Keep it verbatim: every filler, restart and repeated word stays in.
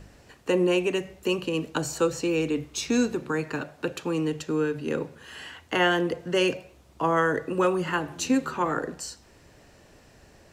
the negative thinking associated to the breakup between the two of you. And they are, when we have two cards,